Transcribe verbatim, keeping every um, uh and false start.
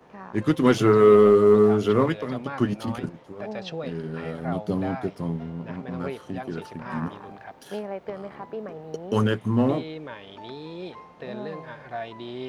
Écoute, moi, jeจริง ๆ มันก็จะje, j'avais ช่วย envie เห de ลือ parler จะ un peu de มากหรือน้อ politique ย là, tu แต่ vois, จะช่วย et ให้ euh, เรา notamment ได้ peut-être en, นะ en, ไม่ต้ en องรีบ ย่าง Afrique et สี่สิบ l'Afrique ห้า du มี Nord. ลุ้นครับ มีอะไรเตือนไหมคะปีใหม่นี้ ปี Honnêtement, ใหม่นี้เตือนเรื่องอะไรดี